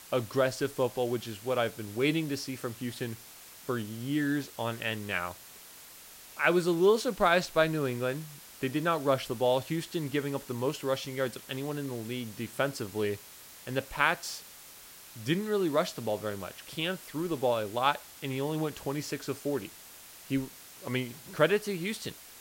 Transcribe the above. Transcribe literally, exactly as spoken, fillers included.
aggressive football, which is what I've been waiting to see from Houston for years on end now. I was a little surprised by New England. They did not rush the ball. Houston giving up the most rushing yards of anyone in the league defensively. And the Pats didn't really rush the ball very much. Cam threw the ball a lot, and he only went twenty-six of forty. He, I mean, credit to Houston.